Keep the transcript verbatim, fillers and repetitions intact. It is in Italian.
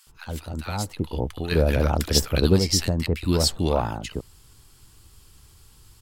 al fantastico oppure alle altre storie dove si sente più a suo agio.